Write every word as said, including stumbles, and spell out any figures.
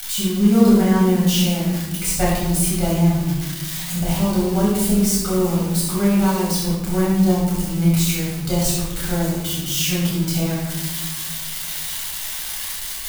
She wheeled around in her chair, expecting to see Diane, and beheld a white-faced girl whose great eyes were brimmed up with a mixture of desperate courage and shrinking terror.